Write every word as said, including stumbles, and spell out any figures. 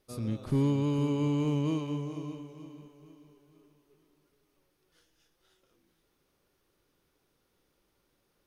Ku